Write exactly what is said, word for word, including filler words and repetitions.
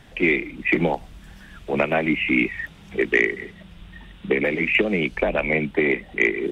que hicimos un análisis de, de la elección y claramente eh,